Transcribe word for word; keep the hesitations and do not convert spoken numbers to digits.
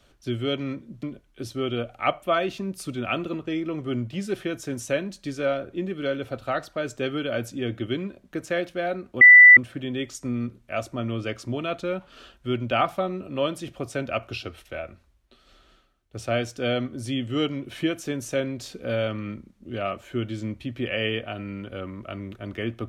Sie würden, es würde abweichen zu den anderen Regelungen, würden diese vierzehn Cent, dieser individuelle Vertragspreis, der würde als ihr Gewinn gezählt werden und Und für die nächsten erstmal nur sechs Monate würden davon neunzig Prozent abgeschöpft werden. Das heißt, ähm, sie würden vierzehn Cent ähm, ja, für diesen P P A an, ähm, an, an Geld bekommen.